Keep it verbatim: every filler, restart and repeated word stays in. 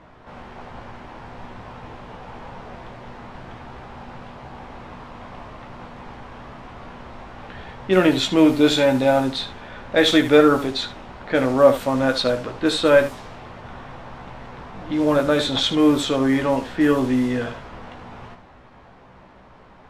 You don't need to smooth this end down. It's actually better if it's kind of rough on that side, but this side you want it nice and smooth so you don't feel the uh,